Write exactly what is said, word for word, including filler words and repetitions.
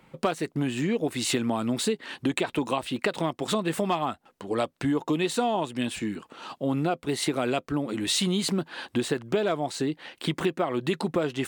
Pas cette mesure, officiellement annoncée, de cartographier quatre-vingts pour cent des fonds marins. Pour la pure connaissance, bien sûr. On appréciera l'aplomb et le cynisme de cette belle avancée qui prépare le découpage des